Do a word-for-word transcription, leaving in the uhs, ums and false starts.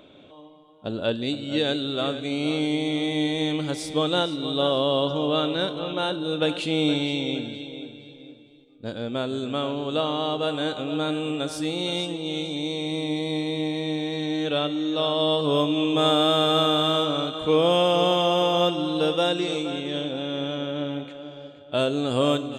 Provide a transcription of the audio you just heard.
العلی العظیم حسبنا الله و نعم الوکیل نعم المولا و نعم النصیر اللهم كل وليك الحج